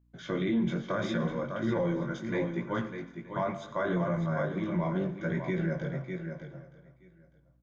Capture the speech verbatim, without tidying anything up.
See oli ilmselt asjaolu, et Ülo juurest leiti kott Ants Kaljuranna ja Vilma Vinteri kirjadega.